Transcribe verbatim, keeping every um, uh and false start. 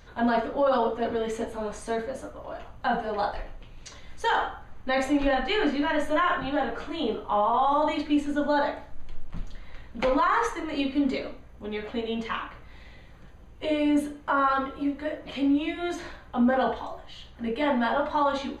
unlike the oil that really sits on the surface of the oil, of the leather. So, next thing you gotta do is you gotta sit out and you gotta clean all these pieces of leather. The last thing that you can do when you're cleaning tack is um, you can use a metal polish. And again, metal polish, you